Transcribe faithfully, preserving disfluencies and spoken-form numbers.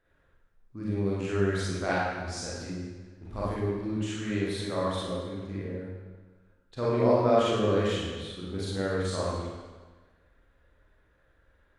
leaning luxuriously back in his settee and puffing a blue tree of cigar smoke into the air. Tell me all about your relations with Miss Mary Saunders.